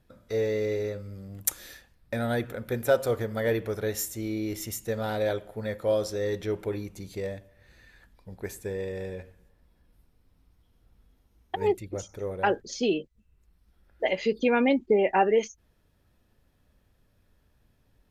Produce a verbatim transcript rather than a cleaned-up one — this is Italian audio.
E, e non hai pensato che magari potresti sistemare alcune cose geopolitiche con queste Eh, s- ventiquattro ore? al- sì, beh, effettivamente avresti